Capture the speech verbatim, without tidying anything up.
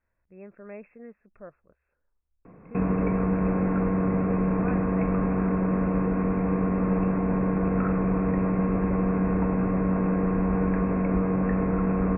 The information is superfluous.